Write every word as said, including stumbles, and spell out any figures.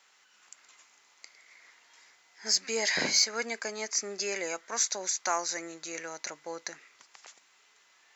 сбер сегодня конец недели я просто устал за неделю от работы